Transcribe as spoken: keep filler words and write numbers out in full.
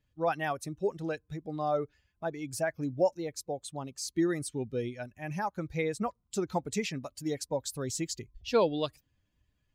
right now, it's important to let people know maybe exactly what the Xbox One experience will be and, and how it compares not to the competition, but to the Xbox three sixty. Sure. Well, look,